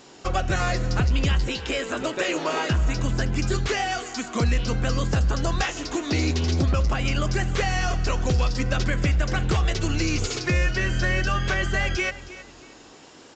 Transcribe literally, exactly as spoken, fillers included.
Pra trás, as minhas riquezas não tenho mais. Nasci com o sangue de Deus, fui escolhido pelo céu, só não mexe comigo. O meu pai enlouqueceu, trocou a vida perfeita pra comer do lixo. Vive sendo perseguido.